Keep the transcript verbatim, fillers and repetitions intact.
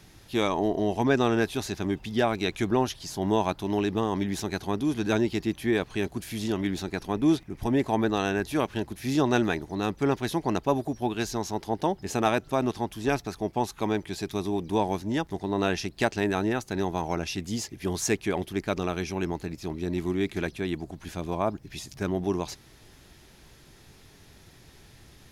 On, on remet dans la nature ces fameux pigargues à queue blanche qui sont morts à Tournon-les-Bains en mille huit cent quatre-vingt-douze. Le dernier qui a été tué a pris un coup de fusil en mille huit cent quatre-vingt-douze. Le premier qu'on remet dans la nature a pris un coup de fusil en Allemagne. Donc on a un peu l'impression qu'on n'a pas beaucoup progressé en cent trente ans, mais ça n'arrête pas notre enthousiasme parce qu'on pense quand même que cet oiseau doit revenir. Donc on en a lâché quatre l'année dernière, cette année on va en relâcher dix. Et puis on sait qu'en tous les cas dans la région les mentalités ont bien évolué, que l'accueil est beaucoup plus favorable. Et puis c'est tellement beau de voir ça.